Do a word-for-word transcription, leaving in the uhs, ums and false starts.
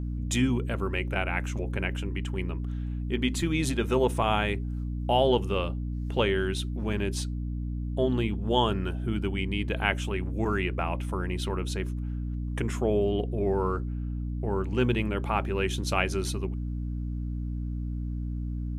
do ever make that actual connection between them. It'd be too easy to vilify all of the players when it's only one who that we need to actually worry about for any sort of safe control or or limiting their population sizes so that